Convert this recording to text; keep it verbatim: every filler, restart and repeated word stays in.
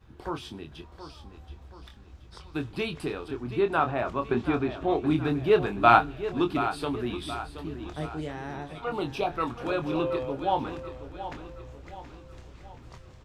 personages. The details that we did not have up until this point we've been given by looking at some of these. Remember in chapter number twelve we looked at the woman.